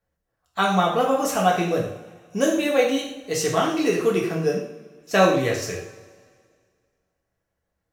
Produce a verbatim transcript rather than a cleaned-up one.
आं माब्लाबाबो सानाखैमोन नों बेबायदि एसेबां गिलिरखौ दैखांगोन, जावलियासो।